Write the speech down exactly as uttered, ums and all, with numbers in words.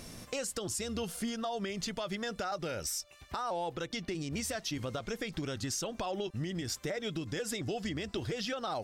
estão sendo finalmente pavimentadas. A obra, que tem iniciativa da Prefeitura de São Paulo, Ministério do Desenvolvimento Regional